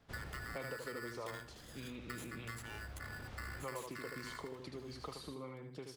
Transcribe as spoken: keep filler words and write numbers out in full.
È davvero pesante. Mm-mm. No, no, ti capisco, ti capisco assolutamente.